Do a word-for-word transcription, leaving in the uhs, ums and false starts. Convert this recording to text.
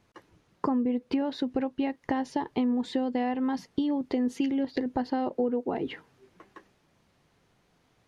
Convirtió su propia casa en museo de armas y utensilios del pasado uruguayo.